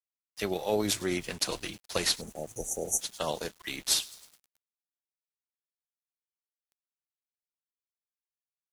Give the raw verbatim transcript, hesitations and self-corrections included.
It will always read until the placement of the full cell it reads.